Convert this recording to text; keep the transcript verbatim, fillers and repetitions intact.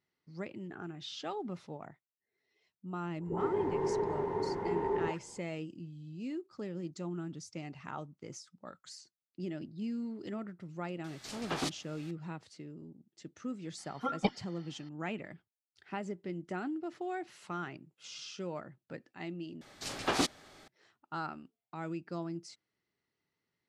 written on a show before, my mind explodes and I say, you clearly don't understand how this works. You know, you, in order to write on a television show, you have to, to prove yourself as a television writer. Has it been done before? Fine, sure. But I mean, um, are we going to